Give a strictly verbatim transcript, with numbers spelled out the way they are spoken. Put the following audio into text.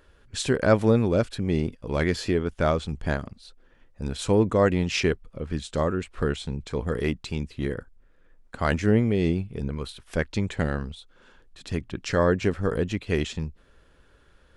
Mister Evelyn left to me a legacy of a thousand pounds, and the sole guardianship of his daughter's person till her eighteenth year, conjuring me, in the most affecting terms, to take the charge of her education